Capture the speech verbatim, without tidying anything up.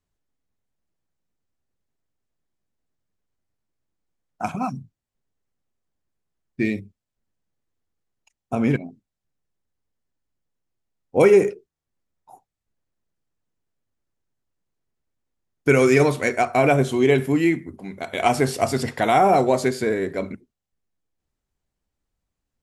Ajá, sí. Ah, mira. Oye, pero digamos, eh, ha- hablas de subir el Fuji, ¿haces, haces escalada o haces... eh, cam-